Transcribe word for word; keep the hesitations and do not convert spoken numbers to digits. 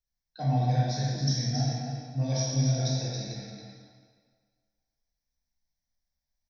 que malgrat ser funcional no descuida l'estètica.